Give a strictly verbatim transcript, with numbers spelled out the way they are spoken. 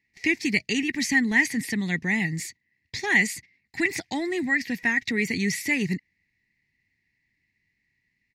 fifty to eighty percent less than similar brands. Plus, Quince only works with factories that use safe and